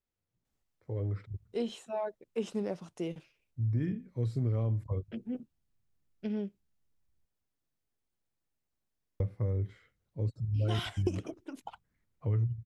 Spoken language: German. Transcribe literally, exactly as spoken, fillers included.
vorangestellt. Ich sag, ich nehme einfach D. D aus dem Rahmenfall. Mhm. Mhm. Falsch. Aus dem Leitbild. Aber ich muss